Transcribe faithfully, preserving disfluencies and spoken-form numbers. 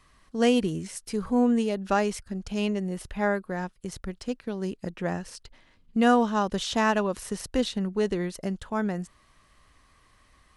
Ladies, to whom the advice contained in this paragraph is particularly addressed, know how the shadow of suspicion withers and torments